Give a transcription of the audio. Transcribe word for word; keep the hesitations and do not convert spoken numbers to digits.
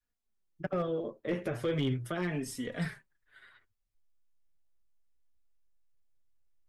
No, esta fue mi infancia.